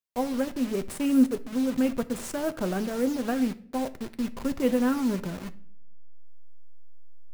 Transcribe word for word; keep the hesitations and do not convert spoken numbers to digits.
Already it seems that we have made but a circle and are in the very spot which we quitted an hour ago.